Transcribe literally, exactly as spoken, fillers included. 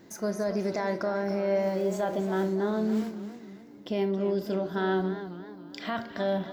از گذاری به درگاه ایزد منان که امروز رو هم حق